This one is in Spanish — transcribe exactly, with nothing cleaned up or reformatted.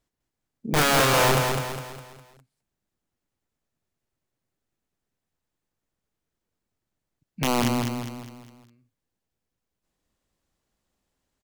No. Mm,